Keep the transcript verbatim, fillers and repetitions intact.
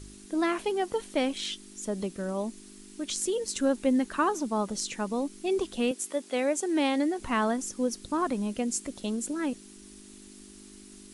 "The laughing of the fish," said the girl, "which seems to have been the cause of all this trouble, indicates that there is a man in the palace who is plotting against the king's life."